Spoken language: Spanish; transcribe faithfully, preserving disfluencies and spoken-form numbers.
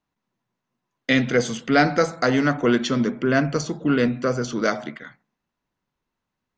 Entre sus plantas hay una colección de plantas suculentas de Sudáfrica.